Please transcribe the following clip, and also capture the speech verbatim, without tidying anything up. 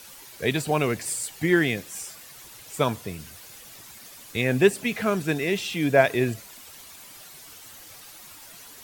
They just want to experience something. And this becomes an issue that is